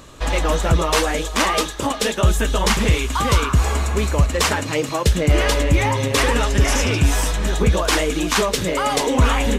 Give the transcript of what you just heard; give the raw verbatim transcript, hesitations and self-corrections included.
There goes the Moe, hey, pop, there goes the Don P. P. We got the champagne popping, yeah, yeah. Fill up the teas. We got ladies dropping, all up in